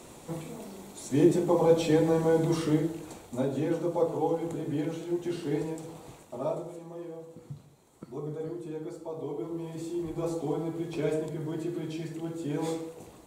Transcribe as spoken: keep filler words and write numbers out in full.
В свете помраченной моей души, надежда, покрове, прибежище, утешение, радование мое. Благодарю Тебя, Господобил мне, и недостойный причастник и быть и пречистого тела,